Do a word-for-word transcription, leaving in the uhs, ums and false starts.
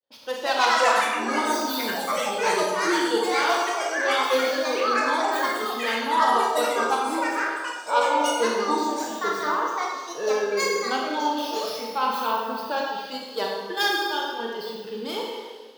Je préfère avoir moins de lignes avec plus de phrases qu'un réseau immense qui finalement reprend partout. Avant, c'était beaucoup plus que ça. Euh, maintenant, je suis face à un constat qui fait qu'il y a plein de phrases qui ont été supprimées.